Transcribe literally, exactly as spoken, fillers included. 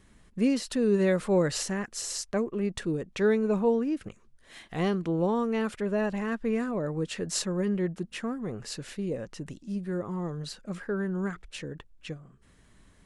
These two therefore sat stoutly to it during the whole evening, and long after that happy hour which had surrendered the charming Sophia to the eager arms of her enraptured Joan.